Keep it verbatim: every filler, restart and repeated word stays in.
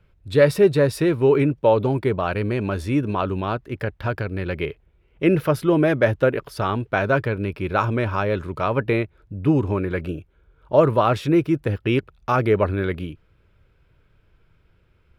جیسے جیسے وہ ان پودوں کے بارے میں مزید معلومات اکٹھا کرنے لگے، ان فصلوں میں بہتر اقسام پیدا کرنے کی راہ میں حائل رکاوٹیں دور ہونے لگیں اور وارشنے کی تحقیق آگے بڑھنے لگی۔